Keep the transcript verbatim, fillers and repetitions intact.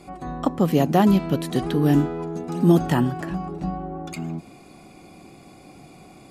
Opowiadanie pod tytułem Motanka.